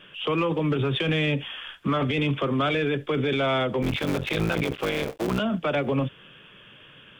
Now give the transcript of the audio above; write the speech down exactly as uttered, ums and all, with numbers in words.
solo conversaciones más bien informales después de la Comisión de Hacienda, que fue una para conocer